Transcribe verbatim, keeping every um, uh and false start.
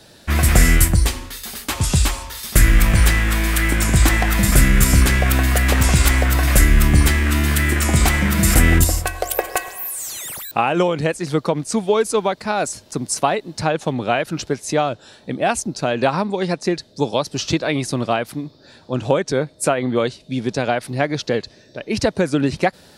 Hallo und herzlich willkommen zu Voice Over Cars, zum zweiten Teil vom Reifen-Spezial. Im ersten Teil, da haben wir euch erzählt, woraus besteht eigentlich so ein Reifen. Und heute zeigen wir euch, wie wird der Reifen hergestellt. Da ich da persönlich gar